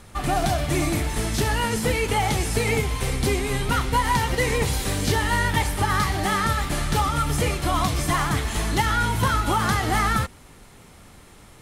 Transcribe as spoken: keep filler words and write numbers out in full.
Je suis déçu, tu m'as perdu. Je reste pas là, comme si comme ça. Là enfin voilà.